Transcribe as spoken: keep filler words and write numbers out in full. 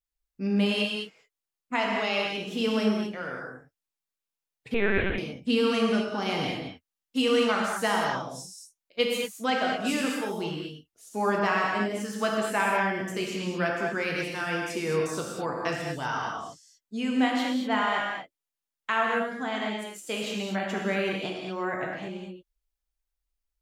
make headway in healing the earth. Period. Healing the planet. Healing ourselves. It's like a beautiful week for that. And this is what the Saturn stationing retrograde is going to support as well. You mentioned that outer planets stationing retrograde, in your opinion,